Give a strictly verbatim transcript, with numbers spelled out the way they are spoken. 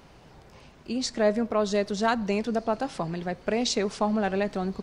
e inscreve um projeto já dentro da plataforma. Ele vai preencher o formulário eletrônico